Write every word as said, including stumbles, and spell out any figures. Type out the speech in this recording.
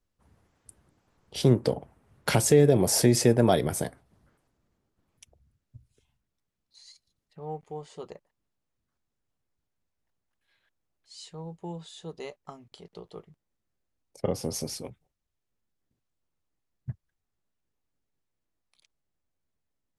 ヒント。火星でも水星でもありません。消防署で、消防署でアンケートを取る。そうそうそうそう。